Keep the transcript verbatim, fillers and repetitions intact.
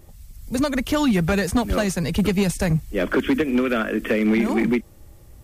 It's not going to kill you, but it's not no. pleasant. It could give you a sting. Yeah, because we didn't know that at the time. We, no. we, we